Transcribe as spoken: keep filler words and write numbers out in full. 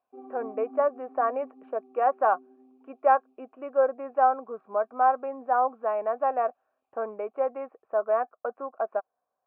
थंडेच्याच दिसांनीच शक्य आसा, कित्याक इतली गर्दी जावन घुस्मटमार बीन जावंक जायना जाल्यार थंडेचे दीस सगळ्यांक अचूक आसा.